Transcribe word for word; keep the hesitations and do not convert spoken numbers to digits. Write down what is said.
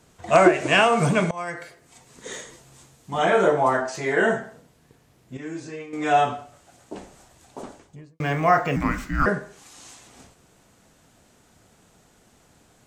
Alright, now I'm going to mark my other marks here using, uh, using my marking knife here.